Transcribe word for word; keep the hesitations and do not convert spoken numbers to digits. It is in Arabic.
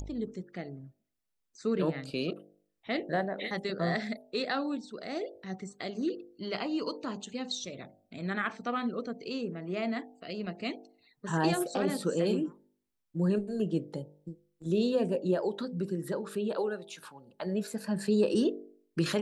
اللي بتتكلم. سوري يعني. اوكي. حلو. لا لا. هتبقى اه. ايه اول سؤال هتسأليه لأي قطة هتشوفيها في الشارع؟ لان انا عارفة طبعا القطط ايه مليانة في اي مكان، بس ايه اول سؤال هسأل هتسأليه؟ سؤال مهم جدا. ليه يا ج- يا قطط بتلزقوا فيا اول ما بتشوفوني؟ انا نفسي افهم فيا ايه بيخلي